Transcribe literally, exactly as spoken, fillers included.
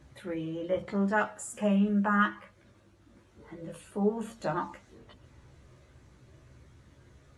Three little ducks came back, and the fourth duck